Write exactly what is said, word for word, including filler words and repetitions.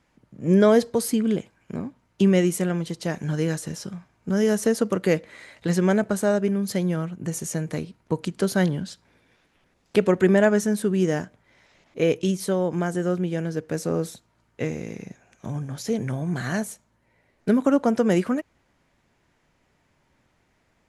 No es posible, ¿no? Y me dice la muchacha, no digas eso, no digas eso porque la semana pasada vino un señor de sesenta y poquitos años que por primera vez en su vida eh, hizo más de dos millones de pesos, eh, o no sé, no más. No me acuerdo cuánto me dijo, una-